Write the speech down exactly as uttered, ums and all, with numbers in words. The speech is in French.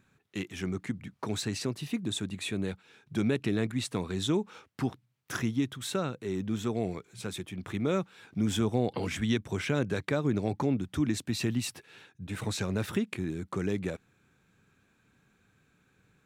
Et je m'occupe du conseil scientifique de ce dictionnaire, de mettre les linguistes en réseau pour trier tout ça. Et nous aurons, ça c'est une primeur, nous aurons en juillet prochain à Dakar une rencontre de tous les spécialistes du français en Afrique, collègues à